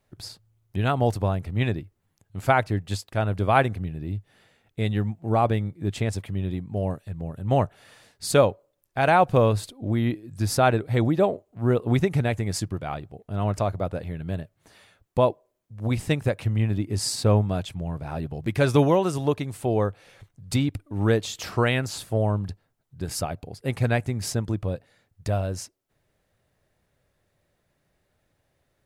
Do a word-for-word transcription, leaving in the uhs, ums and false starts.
Oops. You're not multiplying community. In fact, you're just kind of dividing community, and you're robbing the chance of community more and more and more. So at Outpost, we decided, hey, we don't re- we think connecting is super valuable, and I want to talk about that here in a minute. But we think that community is so much more valuable because the world is looking for deep, rich, transformed disciples, and connecting, simply put, does